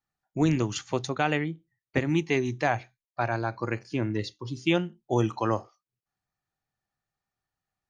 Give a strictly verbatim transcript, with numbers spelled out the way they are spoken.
Windows Photo Gallery permite editar para la corrección de exposición o el color.